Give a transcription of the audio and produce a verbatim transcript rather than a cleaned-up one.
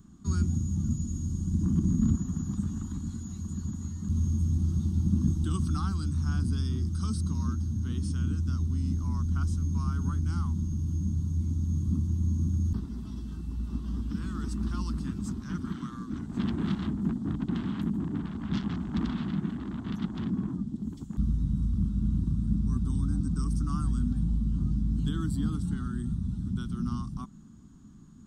Dauphin Island has a Coast Guard base at it that we are passing by right now. There is pelicans everywhere. We're going into Dauphin Island. There is the other ferry that they're not